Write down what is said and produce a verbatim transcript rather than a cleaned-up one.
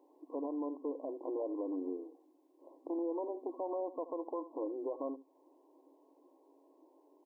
প্রধানমন্ত্রী Anthony Albanese. তিনি এমন একটি সময়ে সফর করছেন যখন